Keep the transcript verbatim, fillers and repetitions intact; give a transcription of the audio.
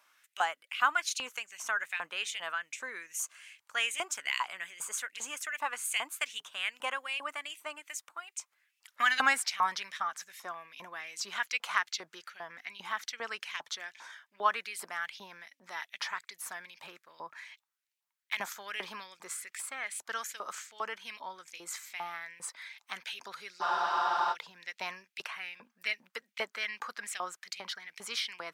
But how much do you think the sort of foundation of untruths plays into that? And is this, does he sort of have a sense that he can get away with anything at this point? One of the most challenging parts of the film, in a way, is you have to capture Bikram, and you have to really capture what it is about him that attracted so many people and afforded him all of this success, but also afforded him all of these fans and people who loved him that then became, that, that then put themselves potentially in a position where